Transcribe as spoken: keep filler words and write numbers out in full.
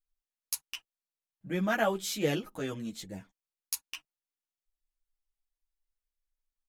Dwe mar auchiel koyo ng'ich ga.